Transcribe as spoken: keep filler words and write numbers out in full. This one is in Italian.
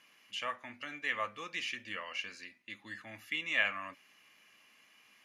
Già comprendeva dodici diocesi, i cui confini erano